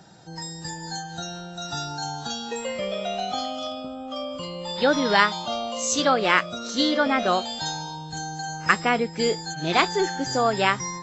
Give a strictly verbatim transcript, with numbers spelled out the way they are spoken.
夜は白や黄色など明るく目立つ服装や